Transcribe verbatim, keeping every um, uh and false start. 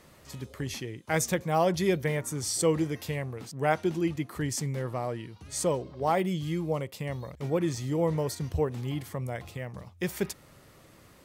to depreciate. As technology advances, so do the cameras, rapidly decreasing their value. So why do you want a camera? And what is your most important need from that camera? If